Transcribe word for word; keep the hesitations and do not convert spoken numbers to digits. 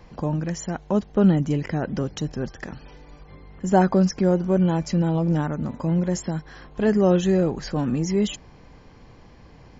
kongresa od ponedjeljka do četvrtka. Zakonski odbor Nacionalnog narodnog kongresa predložio je u svom izvješću